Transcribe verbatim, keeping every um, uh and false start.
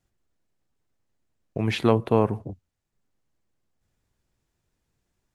ومش لوتارو.